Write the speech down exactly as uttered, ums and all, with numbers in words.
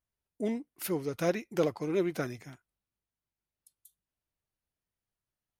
un feudatari de la corona britànica.